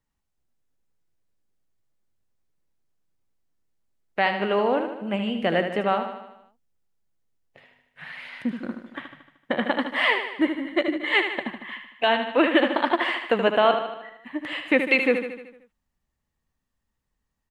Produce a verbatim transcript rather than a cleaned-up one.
बैंगलोर नहीं, गलत जवाब। कानपुर। तो बताओ। Fifty fifty.